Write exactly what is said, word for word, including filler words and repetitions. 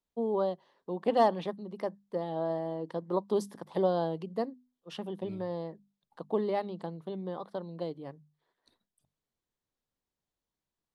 و وكده أنا شايف إن دي كانت كانت plot twist كانت حلوة جدًا، وشايف الفيلم إمم. ككُل يعني كان فيلم أكتر من جيد يعني.